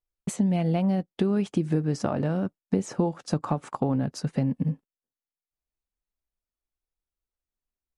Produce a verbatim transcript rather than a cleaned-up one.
ein bisschen mehr Länge durch die Wirbelsäule bis hoch zur Kopfkrone zu finden.